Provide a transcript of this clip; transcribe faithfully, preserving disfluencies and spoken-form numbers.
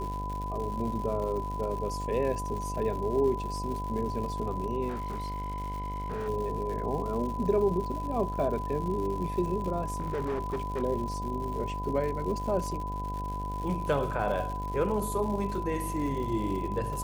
ao mundo da, da, das festas, sair à noite, assim, os primeiros relacionamentos. É, é, um, é um drama muito legal, cara. Até me, me fez lembrar, assim, da minha época de colégio, assim. Eu acho que tu vai, vai gostar, assim. Então, cara, eu não sou muito desse dessas